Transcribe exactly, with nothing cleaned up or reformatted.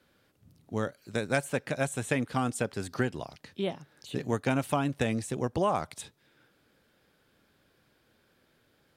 Where th- that's the that's the same concept as gridlock. Yeah, sure. We're going to find things that were blocked.